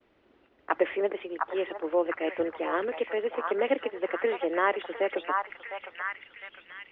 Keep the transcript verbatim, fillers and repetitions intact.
Απευθύνεται σε ηλικίες από δώδεκα ετών και άνω και παίζεται και μέχρι και τις δεκατρείς Γενάρη στο θέατρο.